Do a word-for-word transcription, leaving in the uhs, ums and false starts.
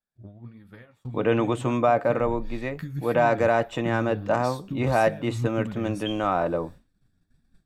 ወደ ንጉሡም ባቀረቡት ጊዜ ወደ አገራችን ያመጣኸው ይህ አዲስ ትምህርት ምንድን ነው አለው።